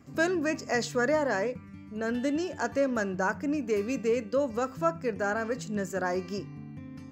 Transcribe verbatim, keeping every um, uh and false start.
Film ਵਿੱਚ ਐਸ਼ਵਰਿਆ ਰਾਏ ਨੰਦਨੀ ਅਤੇ ਮੰਦਾਕਿਨੀ ਦੇਵੀ ਦੇ ਦੋ ਵੱਖ-ਵੱਖ ਕਿਰਦਾਰਾਂ ਵਿੱਚ ਨਜ਼ਰ ਆਏਗੀ।